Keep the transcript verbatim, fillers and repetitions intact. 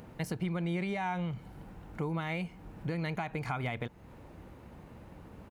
ในสือพิมพ์วันนี้หรือยังรู้ไหมเรื่องนั้นกลายเป็นข่าวใหญ่ไป